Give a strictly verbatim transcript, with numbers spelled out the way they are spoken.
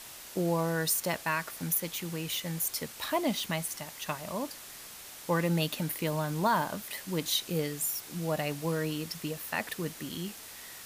or step back from situations to punish my stepchild or to make him feel unloved, which is what I worried the effect would be,